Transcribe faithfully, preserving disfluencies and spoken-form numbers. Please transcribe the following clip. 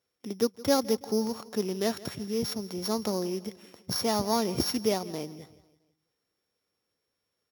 Le docteur découvre que les meurtriers sont des androïdes servant les Cybermen.